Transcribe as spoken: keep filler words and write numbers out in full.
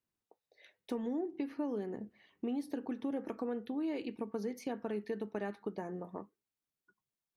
Тому – півхвилини – міністр культури прокоментує і пропозиція перейти до порядку денного.